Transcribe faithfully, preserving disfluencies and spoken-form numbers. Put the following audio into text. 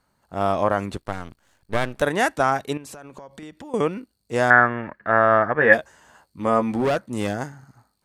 uh, orang Jepang. Dan ternyata Insan Kopi pun yang uh, apa ya membuatnya